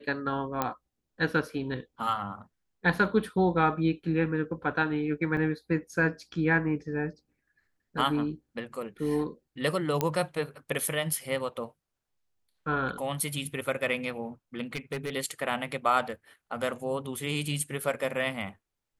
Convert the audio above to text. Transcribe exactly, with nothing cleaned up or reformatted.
करना होगा, ऐसा सीन है। हाँ ऐसा कुछ होगा, अभी ये क्लियर मेरे को पता नहीं क्योंकि मैंने इस पे सर्च किया नहीं, रिसर्च हाँ अभी। हाँ बिल्कुल। तो देखो लोगों का प्रेफरेंस है वो तो, कि हाँ। कौन सी चीज प्रेफर करेंगे वो। ब्लिंकिट पे भी लिस्ट कराने के बाद अगर वो दूसरी ही चीज प्रेफर कर रहे हैं